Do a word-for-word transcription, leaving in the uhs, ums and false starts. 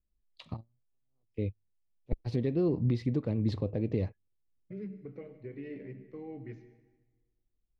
Oh, oke. K S B C itu bis gitu kan, bis kota gitu ya? Hmm, betul. Jadi itu bis